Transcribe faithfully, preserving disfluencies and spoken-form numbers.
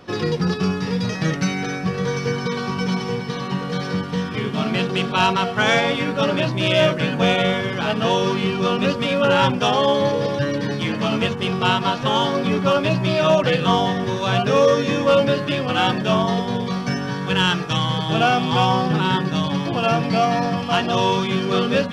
You're gonna miss me by my prayer, you're gonna miss me everywhere. I know you will miss me when I'm gone. You're gonna miss me by my song, you're gonna miss me all day long. Oh, I know you will miss me when I'm gone. When I'm gone, when I'm gone, when I'm gone, when I'm gone, I know you will miss me.